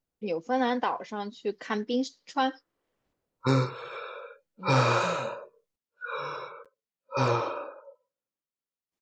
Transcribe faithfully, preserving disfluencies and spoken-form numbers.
纽芬兰岛上去看冰川。嗯，